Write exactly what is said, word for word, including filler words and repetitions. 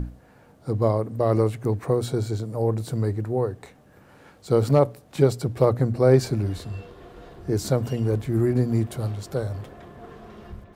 about biological processes in order to make it work. So it's not just a plug-and-play solution. It's something that you really need to understand.